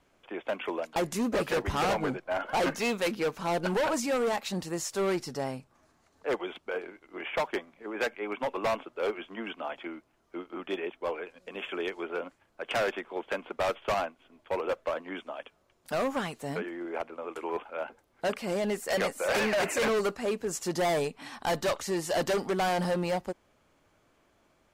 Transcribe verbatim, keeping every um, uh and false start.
the essential then. I do beg okay, your pardon. With it now. I do beg your pardon. What was your reaction to this story today? It was uh, it was shocking. It was it was not the Lancet though. It was Newsnight who who, who did it. Well, initially it was a, a charity called Sense About Science, and followed up by Newsnight. Oh, right then. So you had another little. Uh, okay, and it's and it's in, it's in all the papers today. Uh, doctors uh, don't rely on homeopathy.